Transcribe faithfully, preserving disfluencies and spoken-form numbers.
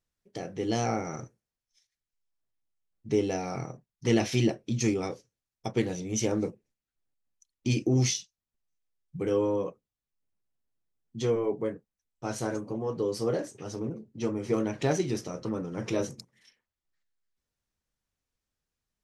mitad de la, de la, de la fila y yo iba apenas iniciando. Y uff, bro, yo, bueno, pasaron como dos horas, más o menos. Yo me fui a una clase y yo estaba tomando una clase.